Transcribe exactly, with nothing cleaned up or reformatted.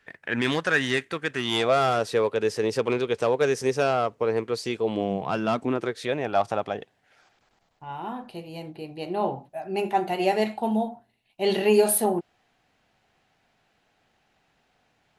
El mismo trayecto que te lleva hacia Boca de Ceniza, poniendo que está Boca de Ceniza, por ejemplo, así como al lado con una atracción y al lado está la playa. Ah, qué bien, bien, bien. No, me encantaría ver cómo el río se une